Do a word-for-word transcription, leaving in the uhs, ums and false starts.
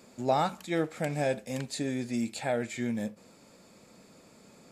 locked your printhead into the carriage unit,